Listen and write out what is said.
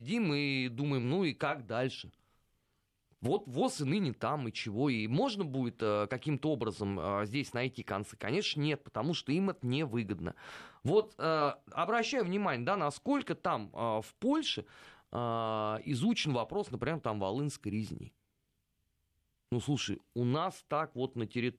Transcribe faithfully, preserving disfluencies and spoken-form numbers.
сидим и думаем, ну и как дальше? Вот ВОЗ и ныне там, и чего, и можно будет э, каким-то образом э, здесь найти концы? Конечно, нет, потому что им это невыгодно. Вот э, обращаю внимание, да, насколько там э, в Польше э, изучен вопрос, например, там Волынской резни. Ну, слушай, у нас так вот на территории